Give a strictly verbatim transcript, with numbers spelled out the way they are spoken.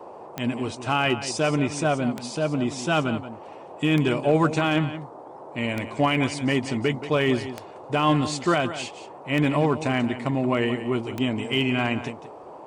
and it was tied seventy-seven seventy-seven into overtime, and Aquinas made some big plays down the stretch and in overtime to come away with, again, the eighty-nine